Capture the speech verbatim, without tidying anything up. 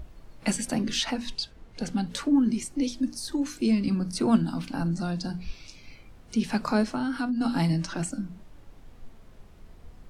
Es ist ein Geschäft, das man tunlichst nicht mit zu vielen Emotionen aufladen sollte. Die Verkäufer haben nur ein Interesse: